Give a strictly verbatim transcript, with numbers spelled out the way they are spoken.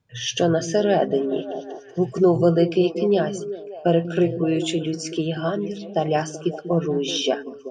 «Що на середині?» – гукнув Великий князь, перекрикуючи людський гамір та ляскіт оружжя.